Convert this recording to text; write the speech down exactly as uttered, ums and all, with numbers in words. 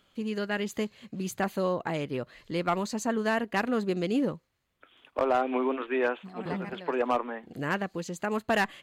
decidido dar este vistazo aéreo. Le vamos a saludar. Carlos, bienvenido. Hola, muy buenos días. Hola, Muchas gracias Carlos. por llamarme. Nada, pues estamos para